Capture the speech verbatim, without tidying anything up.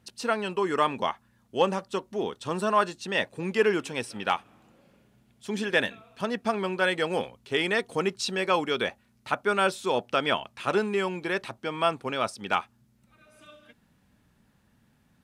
십칠 학년도 요람과 원학적부 전산화 지침의 공개를 요청했습니다. 숭실대는 편입학 명단의 경우 개인의 권익 침해가 우려돼 답변할 수 없다며 다른 내용들의 답변만 보내왔습니다.